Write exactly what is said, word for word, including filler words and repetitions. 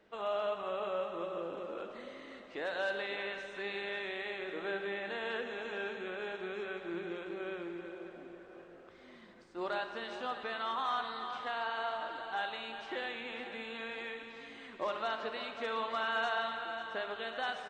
كالسير ببینه صورتشو پنهان کرد علی کی دید اون وقتی که اومد طبق دست